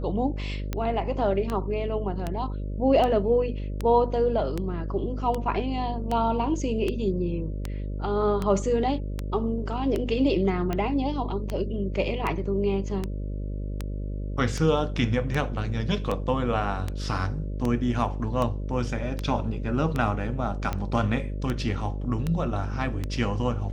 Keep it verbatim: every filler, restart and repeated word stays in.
cũng muốn quay lại cái thời đi học ghê luôn, mà thời đó vui ơi là vui, vô tư lự mà cũng không phải ờ, lo lắng suy nghĩ gì nhiều. Ờ, hồi xưa đấy, ông có những kỷ niệm nào mà đáng nhớ không? Ông thử kể lại cho tôi nghe xem. Hồi xưa kỷ niệm đi học đáng nhớ nhất của tôi là sáng tôi đi học đúng không? Tôi sẽ chọn những cái lớp nào đấy mà cả một tuần ấy tôi chỉ học đúng gọi là hai buổi chiều thôi, học